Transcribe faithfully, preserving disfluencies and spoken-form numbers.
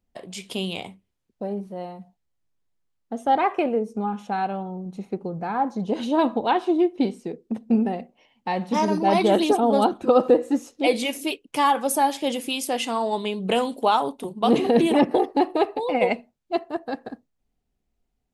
de quem é. Pois é. Mas será que eles não acharam dificuldade de achar? Eu acho difícil, né? A Cara, não dificuldade é de achar difícil. um vo- ator desse É tipo. difí... Cara, você acha que é difícil achar um homem branco alto? Bota uma peruca. É.